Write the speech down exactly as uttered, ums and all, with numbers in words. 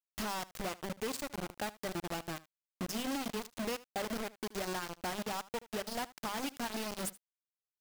ಅಥವಾ ಉದ್ದೇಶ ಹುಡುಕಾಟದಲ್ಲಿರುವಾಗ ಜೀವನ ಎಷ್ಟು ಬೇಗ ಕಳೆದು ಹೋಗ್ತಿದೆಯಲ್ಲ ಅಂತ ಯಾಕೋ ಎಲ್ಲ ಖಾಲಿ ಖಾಲಿ ಅನ್ನಿಸ್ತು.